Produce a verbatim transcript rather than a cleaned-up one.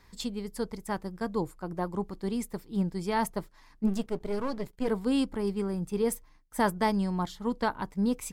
тысяча девятьсот тридцатых годов, когда группа туристов и энтузиастов дикой природы впервые проявила интерес к созданию маршрута от Мексики